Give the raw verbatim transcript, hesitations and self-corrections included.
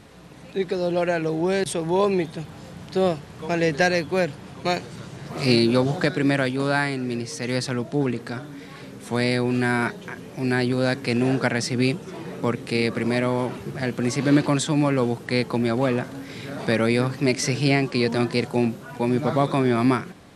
Sí, que dolor a los huesos, vómitos, todo, malestar del cuerpo. Eh, yo busqué primero ayuda en el Ministerio de Salud Pública. Fue una, una ayuda que nunca recibí, porque primero, al principio mi consumo lo busqué con mi abuela, pero ellos me exigían que yo tengo que ir con, con mi papá o con mi mamá.